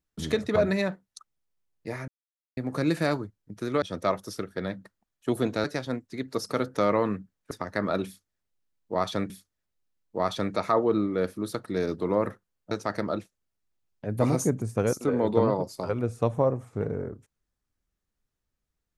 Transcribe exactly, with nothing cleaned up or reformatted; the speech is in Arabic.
مشكلتي بقى ان هي يعني مكلفة قوي. انت دلوقتي عشان تعرف تصرف هناك، شوف انت دلوقتي عشان تجيب تذكرة طيران تدفع كام ألف، وعشان وعشان تحول فلوسك لدولار تدفع كام ألف. انت ممكن تستغل فحسيت انت ممكن الموضوع صعب. تستغل السفر في